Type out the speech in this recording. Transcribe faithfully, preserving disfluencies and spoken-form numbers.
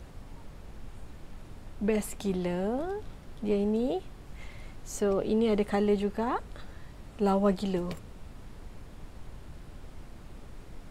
Best gila dia ini. So ini ada colour juga, lawa gila.